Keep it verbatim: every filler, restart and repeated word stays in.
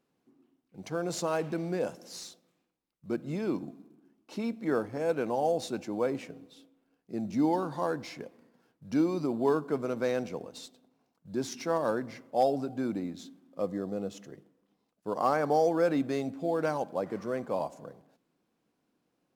and turn aside to myths. But you, keep your head in all situations. Endure hardship. Do the work of an evangelist. Discharge all the duties of your ministry. For I am already being poured out like a drink offering,